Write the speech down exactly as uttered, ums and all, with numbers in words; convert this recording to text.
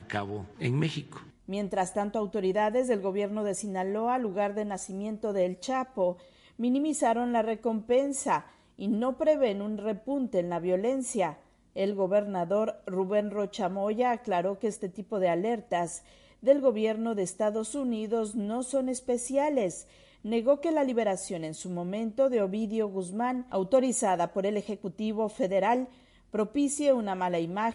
a cabo en México. Mientras tanto, autoridades del gobierno de Sinaloa, lugar de nacimiento del Chapo, minimizaron la recompensa y no prevén un repunte en la violencia. El gobernador Rubén Rocha Moya aclaró que este tipo de alertas del gobierno de Estados Unidos no son especiales. Negó que la liberación en su momento de Ovidio Guzmán, autorizada por el Ejecutivo Federal, propicie una mala imagen